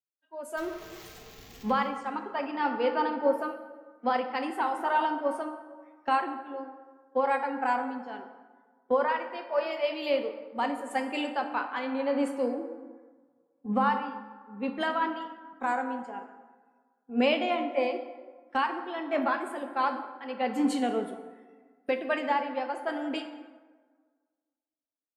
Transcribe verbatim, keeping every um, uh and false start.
కోసం వారి శ్రమకు తగిన వేతనం కోసం వారి కనీస అవసరాల కోసం కార్మికులు పోరాటం ప్రారంభించారు. పోరాడితే పోయేదేమీ లేదు, బానిస సంఖ్యలు తప్ప అని నినదిస్తూ వారి విప్లవాన్ని ప్రారంభించారు. మేడే అంటే కార్మికులంటే బానిసలు కాదు అని గర్జించిన రోజు. పెట్టుబడిదారీ వ్యవస్థ నుండి